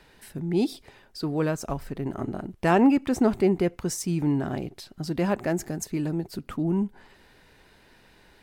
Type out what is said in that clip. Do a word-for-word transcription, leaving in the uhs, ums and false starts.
Für mich sowohl als auch für den anderen. Dann gibt es noch den depressiven Neid. Also der hat ganz, ganz viel damit zu tun,